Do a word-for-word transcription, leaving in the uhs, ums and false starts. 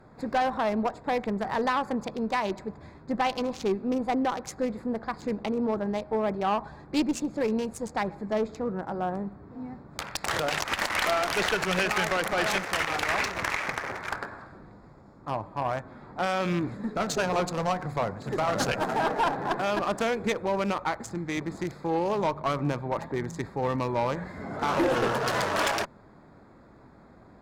to go home, watch programmes that allows them to engage with debate and issue, means they're not excluded from the classroom any more than they already are. B B C Three needs to stay for those children alone. Yeah. Okay. Uh, this gentleman here has been very patient. Oh, hi. Um, don't say hello to the microphone, it's embarrassing. um, I don't get why we're not axing B B C Four, like I've never watched B B C Four in my life.